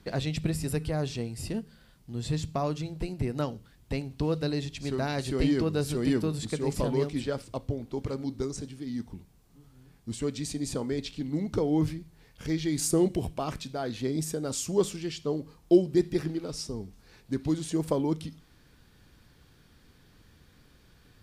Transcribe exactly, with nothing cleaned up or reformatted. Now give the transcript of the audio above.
a gente precisa que a agência nos respalde e entender. Não, tem toda a legitimidade, senhor, senhor tem, Ivo, todas, tem Ivo, todos os credenciamentos. O senhor falou que já apontou para a mudança de veículo. Uhum. O senhor disse inicialmente que nunca houve rejeição por parte da agência na sua sugestão ou determinação. Depois o senhor falou que...